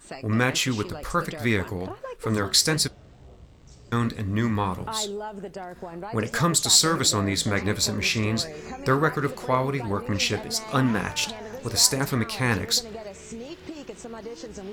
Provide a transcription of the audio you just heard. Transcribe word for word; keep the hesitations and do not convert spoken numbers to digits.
will match you with the perfect vehicle from their extensive owned and new models. When it comes to service on these magnificent machines, their record of quality workmanship is unmatched, with a staff of mechanics